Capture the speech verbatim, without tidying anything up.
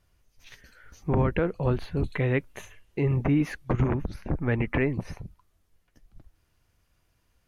Water also collects in these grooves when it rains.